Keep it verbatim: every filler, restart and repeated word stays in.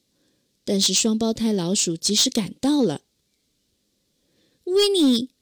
但是双胞胎老鼠及时赶到了。维尼，